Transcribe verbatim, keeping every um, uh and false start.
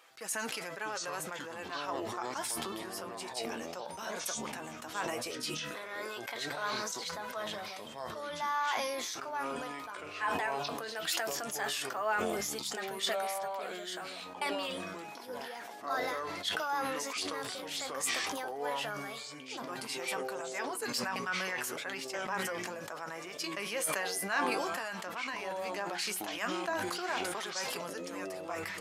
Piosenki wybrała dla Was Magdalena Hałucha, a w studiu są dzieci, ale to bardzo utalentowane dzieci. Weronika, szkoła muzyczna w Łażowej. Ula, y, szkoła numer dwa. Adam, ogólnokształcąca szkoła muzyczna pierwszego stopnia w Rzeszowie. Emil, Julia, Ola, szkoła muzyczna pierwszego stopnia w Łażowej. No bo dzisiaj są kolonia muzyczna. Mamy, jak słyszeliście, bardzo utalentowane dzieci. Jest też z nami utalentowana Jadwiga, basista Janta, która tworzy bajki muzyczne i o tych bajkach